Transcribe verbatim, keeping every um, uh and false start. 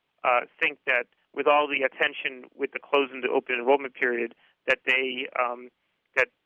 uh, think that with all the attention with the closing the open enrollment period, that they um, that